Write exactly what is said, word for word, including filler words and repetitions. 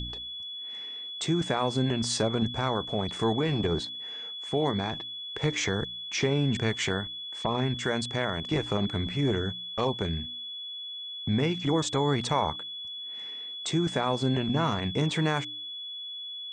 two thousand seven PowerPoint for Windows. Format, picture, change picture, find transparent GIF on computer, open. Make your story talk. two thousand nine International